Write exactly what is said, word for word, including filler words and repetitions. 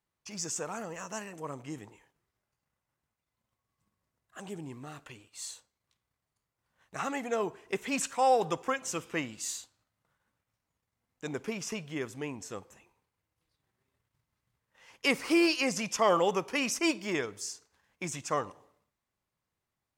Jesus said, I don't, that ain't what I'm giving you. I'm giving you my peace. Now, how many of you know if he's called the Prince of Peace, then the peace he gives means something? If he is eternal, the peace he gives is eternal.